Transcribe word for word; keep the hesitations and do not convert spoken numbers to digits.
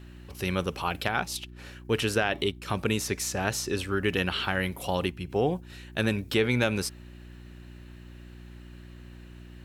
theme of the podcast, which is that a company's success is rooted in hiring quality people and then giving them this